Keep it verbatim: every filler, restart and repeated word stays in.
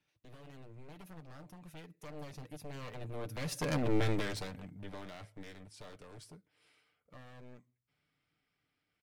Die wonen in het midden van het land ongeveer. De Tamnai zijn iets meer in het noordwesten en de Mender zijn, die wonen eigenlijk meer in het zuidoosten. Um,